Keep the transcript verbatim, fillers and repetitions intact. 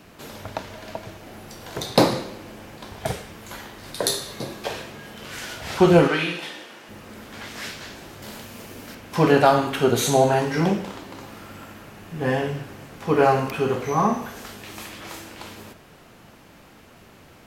Put a reed, put it onto the small mandrel, then put it onto the plank.